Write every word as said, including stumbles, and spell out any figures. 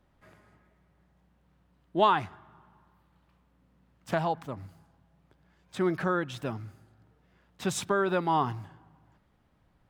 Why? To help them, to encourage them, to spur them on.